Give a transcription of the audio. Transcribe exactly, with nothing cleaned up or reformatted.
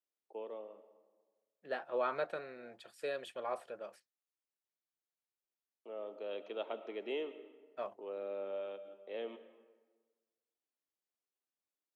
كورة. لأ، هو عامةً شخصية مش من العصر ده أصلًا. آه، ج كده حد قديم آه. و يا إم